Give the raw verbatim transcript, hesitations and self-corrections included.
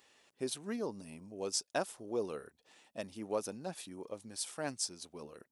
His real name was F. Willard, and he was a nephew of Miss Frances Willard.